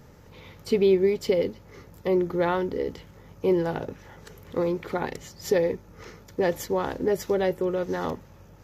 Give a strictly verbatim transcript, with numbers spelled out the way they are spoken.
to be rooted and grounded in love or in Christ. So that's why that's what I thought of now.